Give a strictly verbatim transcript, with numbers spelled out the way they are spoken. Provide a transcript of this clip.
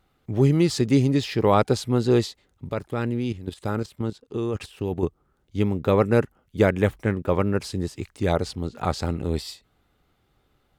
وُہِمہِ صٔدی ہِنٛدِس شروٗعاتس منٛز ٲسۍ برطانوی ہِنٛدُستانس منٛز ٲٹھ صوبہٕ یِم گورنر یا لیٚفٹیٚنیٚنٛٹ گورنر سٕنٛدِس اِختِیارس منٛز آسان ٲسۍ۔